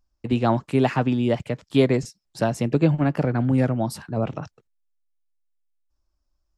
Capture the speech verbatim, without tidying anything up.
digamos que las habilidades que adquieres. O sea, siento que es una carrera muy hermosa, la verdad.